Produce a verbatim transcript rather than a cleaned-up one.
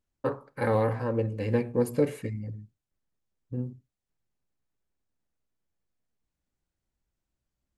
أو أروح أعمل هناك ماستر في. مم.